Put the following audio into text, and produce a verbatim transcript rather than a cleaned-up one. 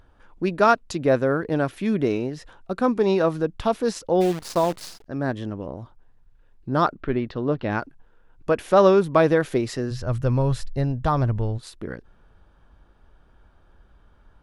We got together in a few days a company of the toughest old salts imaginable. Not pretty to look at, but fellows by their faces of the most indomitable spirit.